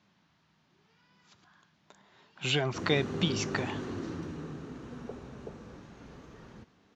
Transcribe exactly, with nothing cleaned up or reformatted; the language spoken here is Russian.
женская писька